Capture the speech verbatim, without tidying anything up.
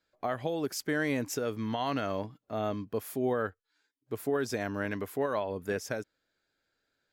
our whole experience of mono um, before before Xamarin and before all of this has